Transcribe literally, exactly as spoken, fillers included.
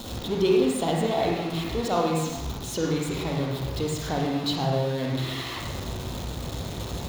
the data says it. I mean, there's always surveys that kind of discredit each other, and